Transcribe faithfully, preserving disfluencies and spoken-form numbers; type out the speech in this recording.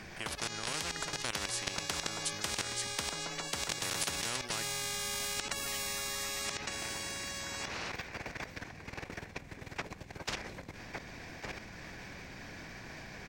If the Northern Confederacy includes New Jersey, there is no like...